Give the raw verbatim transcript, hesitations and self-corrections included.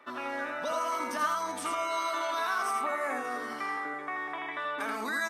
But I'm down to the last breath, and we're